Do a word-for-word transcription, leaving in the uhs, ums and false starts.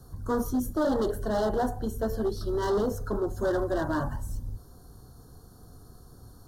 consiste en extraer las pistas originales como fueron grabadas.